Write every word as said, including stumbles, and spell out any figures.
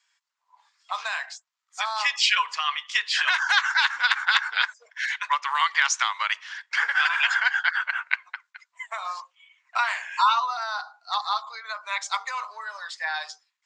I'm next. It's a um, kid show, Tommy. Kid show. Brought the wrong guest on, buddy. um, all right, I'll, uh, I'll I'll clean it up next. I'm going Oilers, guys.